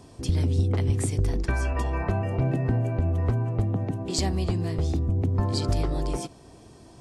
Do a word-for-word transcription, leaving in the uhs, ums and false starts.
Tu la vis avec cette intensité. Et jamais de ma vie, j'ai tellement désiré.